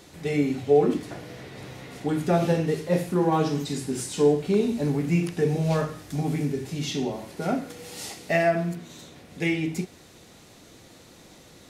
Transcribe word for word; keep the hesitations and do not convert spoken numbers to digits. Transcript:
the hold. We've done then the effleurage, which is the stroking, and we did the more moving the tissue after. Um, the